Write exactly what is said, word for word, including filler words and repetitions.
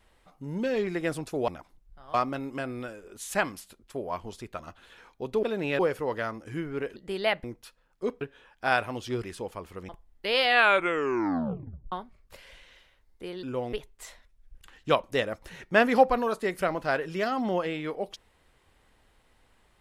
Möjligen som tvåa. Ja. Ja, men, men sämst tvåa hos tittarna. Och då eller ner är frågan hur det är långt upp är han hos jury i så fall för att vinna. Det är ja. Det är långt. Ja, det är det. Men vi hoppar några steg framåt här. Liamo är ju också